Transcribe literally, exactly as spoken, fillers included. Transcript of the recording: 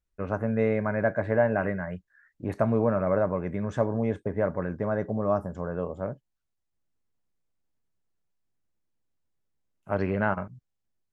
Los hacen de manera casera en la arena ahí. Y está muy bueno, la verdad, porque tiene un sabor muy especial por el tema de cómo lo hacen, sobre todo, ¿sabes? Así que nada.